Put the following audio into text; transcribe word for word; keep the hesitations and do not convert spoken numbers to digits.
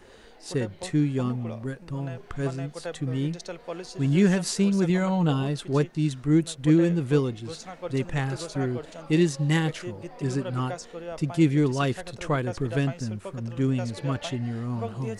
said two young Breton peasants to me. When you have seen with your own eyes what these brutes do in the villages they pass through, it is natural, is it not, to give your life to try to prevent them from doing as much in your own home.